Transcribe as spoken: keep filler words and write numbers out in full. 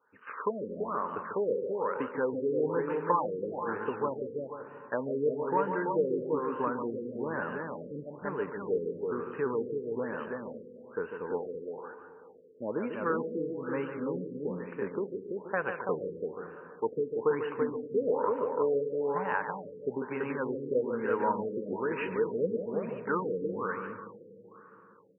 from the forest, because they will make fire with the weather, and they will plunder those who plunder them, and pillage those who pillage them, says the Lord. Now these verses make mention that this cataclysm will take place before or at the beginning of the seven-year-long tribulation. It won't be during.